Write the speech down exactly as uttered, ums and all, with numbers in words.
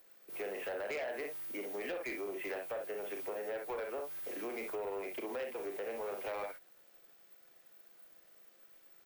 cuestiones salariales, y es muy lógico que si las partes no se ponen de acuerdo, el único instrumento que tenemos los trabajadores